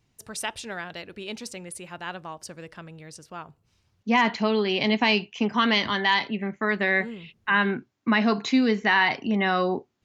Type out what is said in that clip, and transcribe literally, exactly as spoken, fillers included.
perception around it. It would be interesting to see how that evolves over the coming years as well. Yeah, totally. And if I can comment on that even further, mm. um, my hope too is that, you know,